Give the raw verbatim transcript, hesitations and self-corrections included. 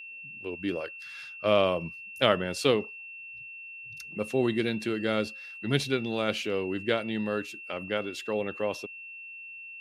will be like. Um, all right, man. So before we get into it, guys, we mentioned it in the last show. We've got new merch. I've got it scrolling across the